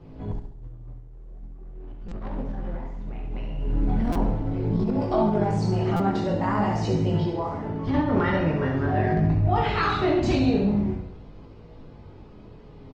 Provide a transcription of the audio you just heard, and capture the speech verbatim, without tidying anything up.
underestimate me. No, you overestimate how much of a badass you think you are. Kind of reminded me of my mother. What happened to you?